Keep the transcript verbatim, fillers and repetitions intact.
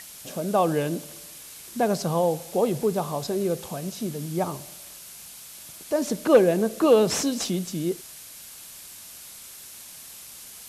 传道人，那个时候国语部就好像一个团契的一样，但是个人呢各司其职。